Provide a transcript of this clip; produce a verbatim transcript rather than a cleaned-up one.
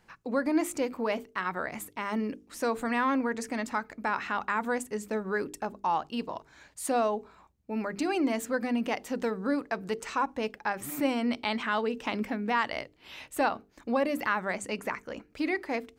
We're going to stick with avarice. And so from now on, we're just going to talk about how avarice is the root of all evil. So when we're doing this, we're going to get to the root of the topic of sin and how we can combat it. So what is avarice exactly? Peter Kreeft